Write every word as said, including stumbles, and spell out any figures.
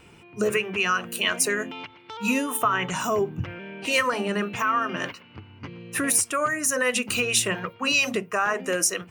Living Beyond Cancer, you find hope, healing, and empowerment. Through stories and education, we aim to guide those